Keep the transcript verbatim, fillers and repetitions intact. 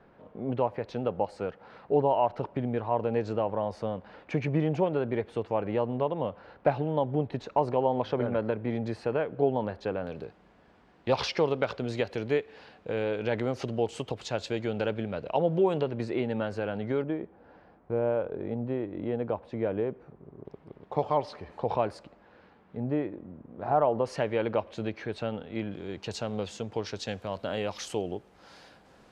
müdafiəçini də basır. O da artıq bilmir harada necə davransın. Çünki birinci oyunda da bir epizod var idi, yadındadırmı? Bəhlul'la Buntic az qala anlaşa bilmədilər birinci hissədə, qolla nəticələnirdi. Yaxşı ki, orada bəxtimiz gətirdi, rəqibin futbolçusu topu çərçivəyə göndərə bilmədi. Amma bu oyunda da biz eyni mənzərəni gördük və indi yeni qapıcı gəlib. Koxalski. Koxalski. İndi hər halda səviyyəli qapıcıdır. Keçən il, keçən mövsüm Polşa çempionatının ən yaxşısı olub.